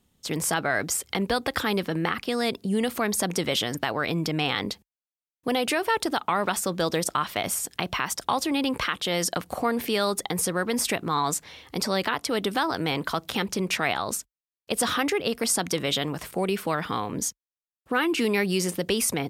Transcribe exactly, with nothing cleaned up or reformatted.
in suburbs and built the kind of immaculate, uniform subdivisions that were in demand. When I drove out to the R. Russell Builders office, I passed alternating patches of cornfields and suburban strip malls until I got to a development called Campton Trails. It's a hundred-acre subdivision with forty-four homes. Ron Junior uses the basement